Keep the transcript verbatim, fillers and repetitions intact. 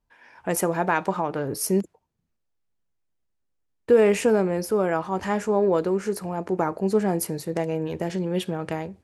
而且我还把不好的心。对，是的，没错。然后他说我都是从来不把工作上的情绪带给你，但是你为什么要该